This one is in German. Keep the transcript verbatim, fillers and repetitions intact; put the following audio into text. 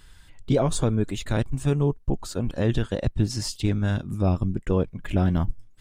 Die Auswahlmöglichkeiten für Notebooks und ältere Apple-Systeme waren bedeutend kleiner.